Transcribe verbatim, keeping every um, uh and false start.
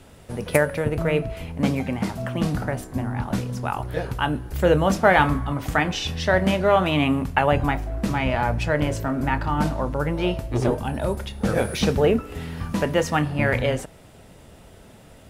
the character of the grape, and then you're going to have clean, crisp minerality as well. Yeah. Um, for the most part, I'm, I'm a French Chardonnay girl, meaning I like my my uh, Chardonnays from Macon or Burgundy, mm-hmm. so unoaked or yeah. Chablis. But this one here is